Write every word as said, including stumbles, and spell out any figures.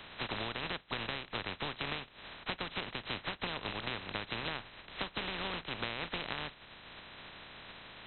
Hình của bố đánh đập gần đây ở thành phố Hồ Chí Minh. Hai câu chuyện thì chỉ khác nhau ở một điểm, đó chính là sau khi ly hôn thì bé vê a